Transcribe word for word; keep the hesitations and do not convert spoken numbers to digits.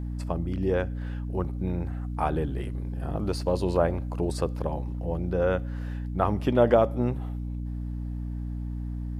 Familie unten alle leben. Ja, das war so sein großer Traum. Und äh, nach dem Kindergarten